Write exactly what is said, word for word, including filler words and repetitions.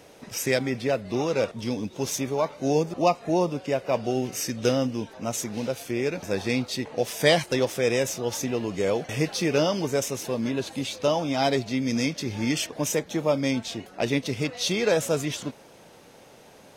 ser a mediadora de um possível acordo. O acordo que acabou se dando na segunda-feira, a gente oferta e oferece o auxílio aluguel, retiramos essas famílias que estão em áreas de iminente risco, consecutivamente a gente retira essas estruturas